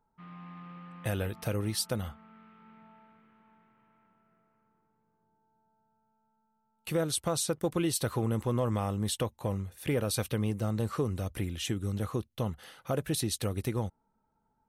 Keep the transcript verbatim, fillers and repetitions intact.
Eller terroristerna. Kvällspasset på polisstationen på Norrmalm i Stockholm fredags eftermiddagen den sjunde april tjugohundrasjutton hade precis dragit igång.